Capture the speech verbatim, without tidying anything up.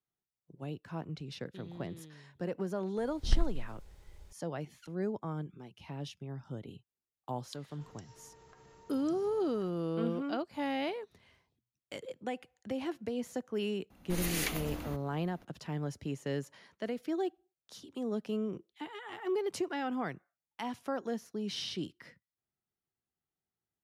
white cotton t-shirt from mm. Quince, but it was a little chilly out, so I threw on my cashmere hoodie, also from Quince. Ooh, mm-hmm. okay. It, like, they have basically given me a lineup of timeless pieces that I feel like keep me looking, I, I'm going to toot my own horn, effortlessly chic.